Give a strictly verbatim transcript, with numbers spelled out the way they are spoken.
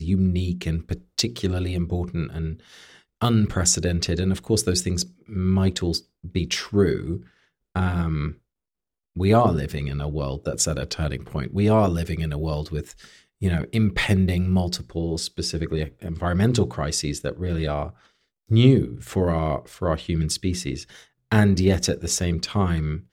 unique and particularly important and unprecedented. And of course, those things might all be true. Um, we are living in a world that's at a turning point. We are living in a world with, you know, impending multiple, specifically environmental crises that really are new for our for our human species. And yet at the same time,